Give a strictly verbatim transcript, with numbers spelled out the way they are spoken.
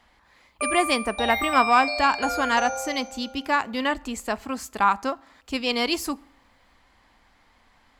e presenta per la prima volta la sua narrazione tipica di un artista frustrato che viene risucchiato